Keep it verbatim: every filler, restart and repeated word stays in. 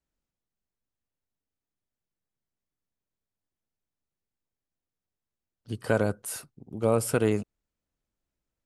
Likarat Galatasaray'ın